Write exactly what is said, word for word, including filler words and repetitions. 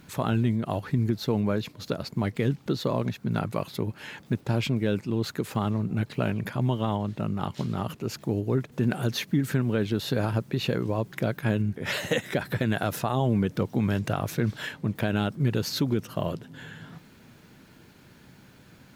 vor allen Dingen auch hingezogen, weil ich musste erst mal Geld besorgen. Ich bin einfach so mit Taschengeld losgefahren und einer kleinen Kamera und dann nach und nach das geholt. Denn als Spielfilmregisseur habe ich ja überhaupt gar, kein, gar keine Erfahrung mit Dokumentarfilm und keiner hat mir das zugetraut.